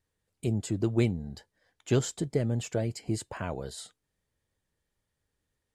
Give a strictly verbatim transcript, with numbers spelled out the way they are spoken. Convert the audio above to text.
into the wind, just to demonstrate his powers.